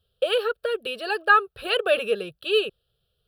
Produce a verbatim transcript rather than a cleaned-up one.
एहि हप्ता डीजलक दाम फेर बढ़ि गेलैक की?